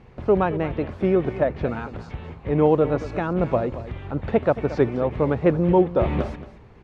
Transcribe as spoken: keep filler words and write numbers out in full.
electromagnetic field detection apps in order to scan the bike and pick up the signal from a hidden motor.